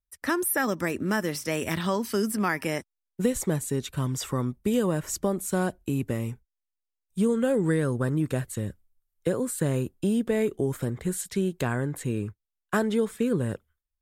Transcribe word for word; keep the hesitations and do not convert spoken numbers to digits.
Come celebrate Mother's Day at Whole Foods Market. This message comes from B O F sponsor eBay. You'll know real when you get it. It'll say eBay Authenticity Guarantee. And you'll feel it.